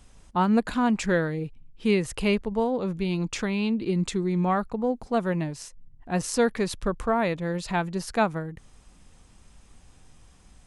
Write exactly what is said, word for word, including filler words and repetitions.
On the contrary, he is capable of being trained into remarkable cleverness, as circus proprietors have discovered.